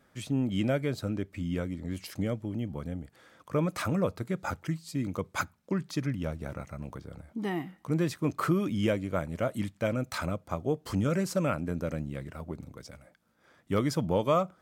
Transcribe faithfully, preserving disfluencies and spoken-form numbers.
주신 이낙연 전 대표 이야기 중에서 중요한 부분이 뭐냐면 그러면 당을 어떻게 바꿀지, 그러니까 바꿀지를 이야기하라라는 거잖아요. 네. 그런데 지금 그 이야기가 아니라 일단은 단합하고 분열해서는 안 된다는 이야기를 하고 있는 거잖아요. 여기서 뭐가